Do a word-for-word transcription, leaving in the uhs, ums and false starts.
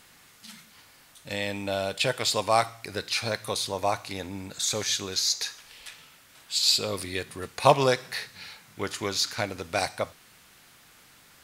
And uh, Czechoslovak the Czechoslovakian Socialist Soviet Republic, which was kind of the backup